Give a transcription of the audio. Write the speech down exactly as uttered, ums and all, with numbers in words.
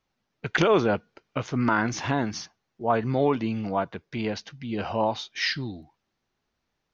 A close-up of a man's hands while molding what appears to be a horse shoe.